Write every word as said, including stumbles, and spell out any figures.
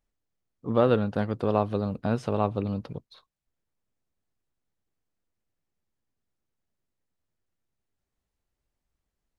فالورنت، انا كنت بلعب فالورنت، انا لسه بلعب فالورنت برضه.